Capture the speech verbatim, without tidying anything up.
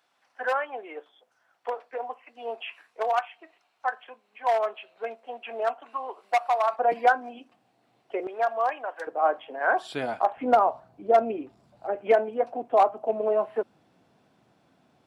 estranho isso. Pelo seguinte, eu acho que partiu de onde? Do entendimento do, da palavra Yami, que é minha mãe, na verdade, né? Certo. Afinal, Yami. Yami é cultuado como um ancestral